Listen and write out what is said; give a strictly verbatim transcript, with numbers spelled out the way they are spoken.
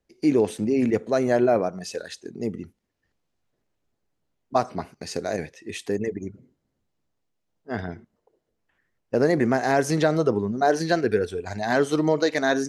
İl olsun diye il yapılan yerler var mesela, işte ne bileyim. Batman mesela, evet, işte ne bileyim. Hı hı. Ya da ne bileyim, ben Erzincan'da da bulundum. Erzincan da biraz öyle. Hani Erzurum oradayken Erzincan